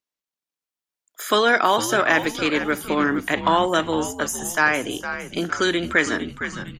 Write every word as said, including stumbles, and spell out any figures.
Fuller also advocated reform at all levels of society, including prison.